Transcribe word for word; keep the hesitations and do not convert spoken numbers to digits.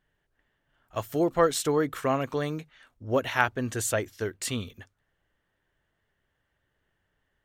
A four-part story chronicling what happened to Site thirteen.